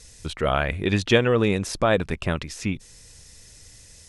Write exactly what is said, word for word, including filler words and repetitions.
was dry. It is generally in spite of the county seat.